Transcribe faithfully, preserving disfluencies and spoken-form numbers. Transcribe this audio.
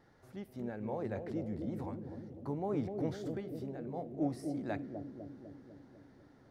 Finalement est la clé du livre, comment il construit finalement aussi la